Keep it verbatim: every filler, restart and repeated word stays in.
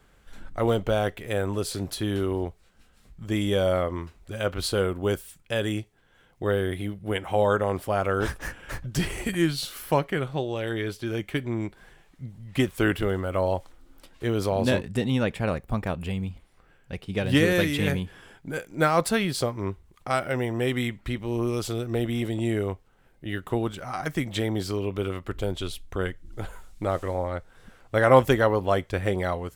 I went back and listened to the um, the episode with Eddie where he went hard on Flat Earth. Dude, it is fucking hilarious, dude. They couldn't get through to him at all. It was awesome. No, didn't he like try to like punk out Jamie? Like he got into yeah, it with like yeah. Jamie. Now I'll tell you something. I, I mean, maybe people who listen, maybe even you, you're cool with. I think Jamie's a little bit of a pretentious prick. Not gonna lie. Like I don't think I would like to hang out with